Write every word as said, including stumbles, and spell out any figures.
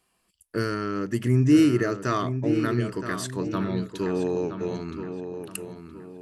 Uhm, dei Green Day in Uhm, dei realtà Green ho un Day in amico che realtà ho un ascolta amico che ascolta molto, mhmm molto